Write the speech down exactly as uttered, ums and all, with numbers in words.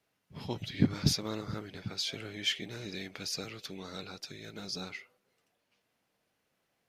خب دیگه بحث منم همینه، پس چرا هیشکی ندیده این پسر رو تو محل؟ حتی یه نظر